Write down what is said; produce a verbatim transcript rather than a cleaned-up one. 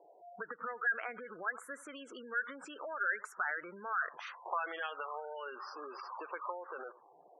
But the program ended once the city's emergency order expired in March. Climbing out of the hole is, is difficult, and it's